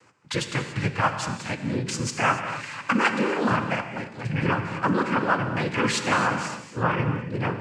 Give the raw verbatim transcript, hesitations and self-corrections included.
just to pick up some techniques and stuff. I'm not doing a lot of that, you know, I'm looking at a lot of major stars, a lot of, you know,